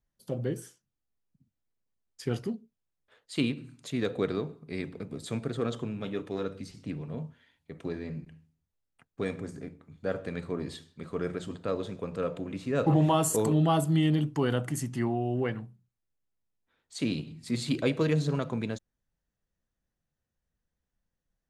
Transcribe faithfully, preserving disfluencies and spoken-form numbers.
tal vez, ¿cierto? Sí, sí, de acuerdo. Eh, pu- pues son personas con un mayor poder adquisitivo, ¿no? Que pueden, pueden pues, eh, darte mejores, mejores resultados en cuanto a la publicidad. Como más, como O, más miden el poder adquisitivo bueno. sí, sí, sí, ahí podrías hacer una combinación.